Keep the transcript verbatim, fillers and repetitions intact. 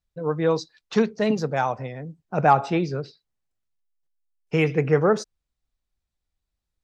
that reveals two things about him, about Jesus. He is the giver of